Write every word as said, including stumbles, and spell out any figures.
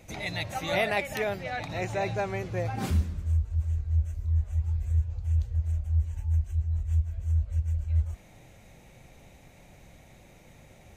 En acción. En acción, exactamente.